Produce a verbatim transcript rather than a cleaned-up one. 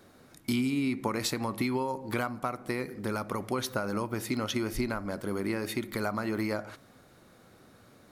y por ese motivo gran parte de la propuesta de los vecinos y vecinas, me atrevería a decir que la mayoría,